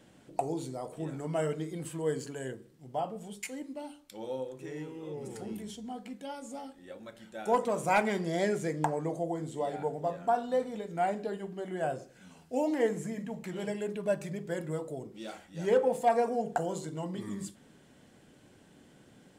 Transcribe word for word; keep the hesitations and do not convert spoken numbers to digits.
gqozi kakhulu noma yona influence leyo ubaba uVusicimba oh okay ufundisa uMakitaza yeah uMakitaza kodwa zange ngenze ngqo lokho kwenziwa yibo ngoba kubalekile nayo into yokumele uyazi ungenzi into ugibele kulento bathini iband wekhona yebo ufake kugqozi noma